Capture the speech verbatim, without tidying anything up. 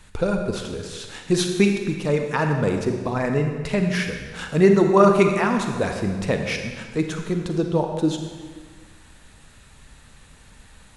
Purposeless, his feet became animated by an intention, and in the working out of that intention, they took him to the doctor's